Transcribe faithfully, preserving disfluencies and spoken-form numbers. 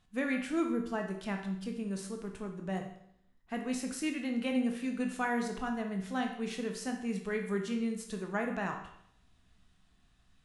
Very true, replied the captain, kicking a slipper toward the bed. Had we succeeded in getting a few good fires upon them in flank, we should have sent these brave Virginians to the right about.